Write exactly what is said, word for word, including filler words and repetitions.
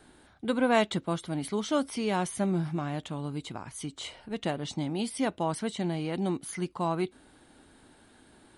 Dobroveče, poštovani slušalci, ja sam Maja Čolović-Vasić. Večerašnja emisija posvećena je jednom slikovitom